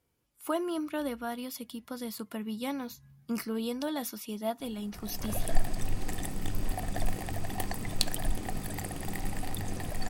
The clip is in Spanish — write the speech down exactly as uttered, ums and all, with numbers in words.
Fue miembro de varios equipos de supervillanos, incluyendo la Sociedad de la Injusticia.